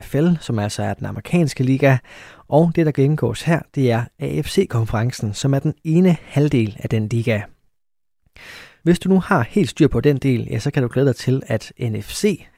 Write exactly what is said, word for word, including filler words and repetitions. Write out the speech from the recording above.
F L, som altså er den amerikanske liga, og det, der gennemgås her, det er A F C-konferencen, som er den ene halvdel af den liga. Hvis du nu har helt styr på den del, ja, så kan du glæde dig til, at N F C,